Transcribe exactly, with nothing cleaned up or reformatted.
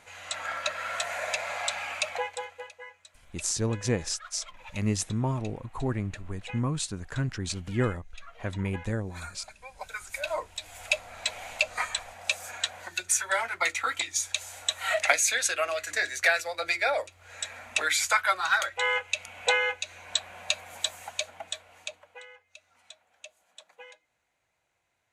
It still exists, and is the model according to which most of the countries of Europe have made their laws. Let's go. I've been surrounded by turkeys. I seriously don't know what to do. These guys won't let me go. We're stuck on the highway.